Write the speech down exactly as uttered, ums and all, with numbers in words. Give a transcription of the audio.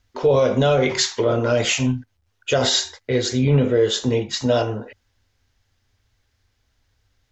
require no explanation, just as the universe needs none.